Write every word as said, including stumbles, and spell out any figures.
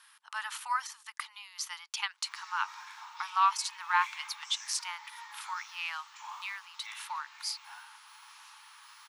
About a fourth of the canoes that attempt to come up are lost in the rapids which extend from Fort Yale nearly to the forks.